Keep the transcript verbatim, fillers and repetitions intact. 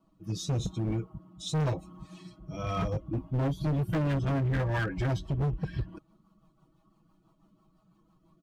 the system itself. Uh, most of the fans on here are adjustable.